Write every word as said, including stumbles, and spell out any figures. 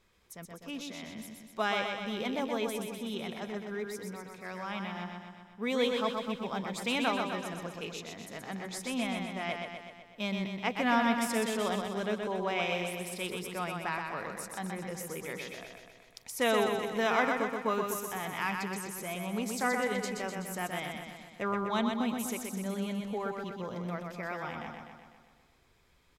its implications. But the N double A C P and other groups in North Carolina really helped people understand all of those implications and understand that in economic, social, and political ways, the state was going backwards under this leadership. So the article quotes an activist as saying, when we started in two thousand seven, there were one point six million poor people in North Carolina.